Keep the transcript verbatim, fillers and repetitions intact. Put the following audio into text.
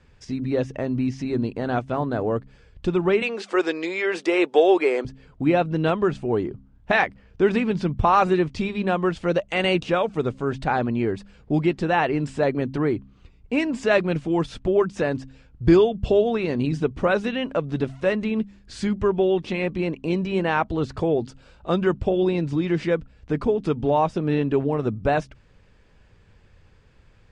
C B S, N B C, and the N F L Network, to the ratings for the New Year's Day bowl games, we have the numbers for you. Heck, there's even some positive T V numbers for the N H L for the first time in years. We'll get to that in segment three. In segment four, SportsSense, Bill Polian, he's the president of the defending Super Bowl champion Indianapolis Colts. Under Polian's leadership, the Colts have blossomed into one of the best